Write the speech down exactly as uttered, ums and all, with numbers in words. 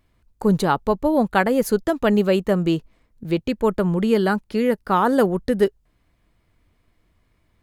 கொஞ்சம் அப்பப்போ உன் கடைய சுத்தம் பண்ணி வை தம்பி. வெட்டி போட்ட முடியெல்லாம் கீழ கால்ல ஒட்டுது.